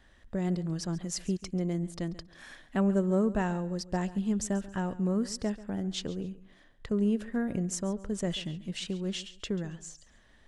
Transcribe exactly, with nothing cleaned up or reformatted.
Brandon was on his feet in an instant, and with a low bow was backing himself out most deferentially to leave her in sole possession if she wished to rest.